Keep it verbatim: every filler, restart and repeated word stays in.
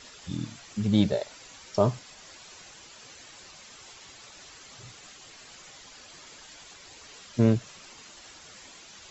جديدة يعني. صح؟ مم.